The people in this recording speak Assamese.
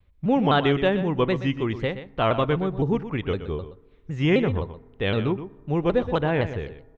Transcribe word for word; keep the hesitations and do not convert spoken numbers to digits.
মোৰ মা দেউতাই মোৰ বাবে যি কৰিছে তাৰ বাবে মই বহুত কৃতজ্ঞ। যিয়েই নহওক তেওঁলোক মোৰ বাবে সদায় আছে।